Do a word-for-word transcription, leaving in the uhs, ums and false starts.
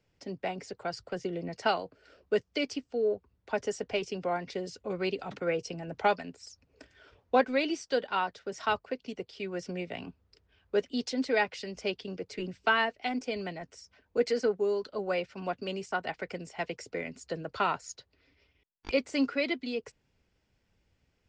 banks across KwaZulu-Natal, with thirty-four participating branches already operating in the province. What really stood out was how quickly the queue was moving, with each interaction taking between five and ten minutes, which is a world away from what many South Africans have experienced in the past. It's incredibly exciting